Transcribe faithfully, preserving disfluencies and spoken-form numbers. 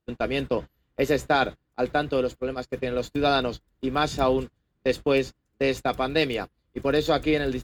ayuntamiento es estar al tanto de los problemas que tienen los ciudadanos y más aún después de esta pandemia. Y por eso aquí en el